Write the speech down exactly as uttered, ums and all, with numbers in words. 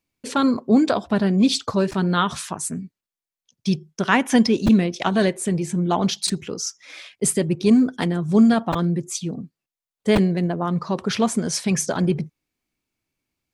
und auch bei den Nichtkäufern nachfassen. Die dreizehnte E-Mail, die allerletzte in diesem Launch-Zyklus, ist der Beginn einer wunderbaren Beziehung. Denn wenn der Warenkorb geschlossen ist, fängst du an, die Beziehung